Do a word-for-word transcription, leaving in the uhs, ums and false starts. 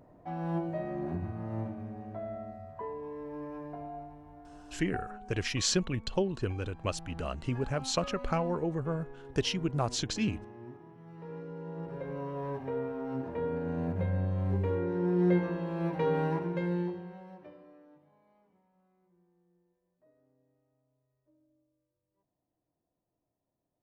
Fear that if she simply told him that it must be done, he would have such a power over her that she would not succeed.